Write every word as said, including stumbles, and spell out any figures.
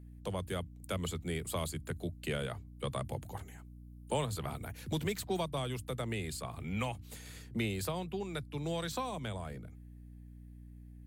ja tämmöiset, niin saa sitten kukkia ja jotain popcornia. Onhan se vähän näin. Mutta miksi kuvataan just tätä Miisaa? No, Miisa on tunnettu nuori saamelainen.